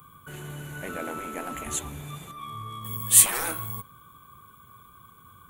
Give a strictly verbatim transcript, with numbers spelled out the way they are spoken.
ay lalawigan ng Quezon. Siya